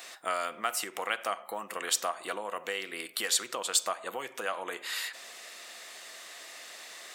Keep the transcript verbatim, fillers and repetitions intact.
Matthew Porretta Controlista ja Laura Bailey Gears vitosesta, ja voittaja oli